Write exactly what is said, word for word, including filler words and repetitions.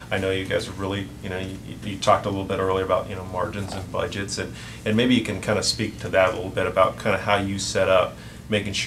I know you guys are really, you know, you, you talked a little bit earlier about, you know, margins and budgets, and, and maybe you can kind of speak to that a little bit about kind of how you set up making sure